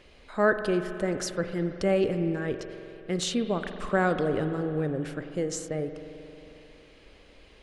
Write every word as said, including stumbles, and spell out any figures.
Heart gave thanks for him day and night, and she walked proudly among women for his sake.